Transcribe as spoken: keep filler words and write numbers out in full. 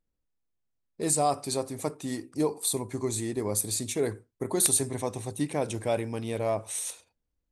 Esatto, esatto, infatti io sono più così, devo essere sincero, e per questo ho sempre fatto fatica a giocare in maniera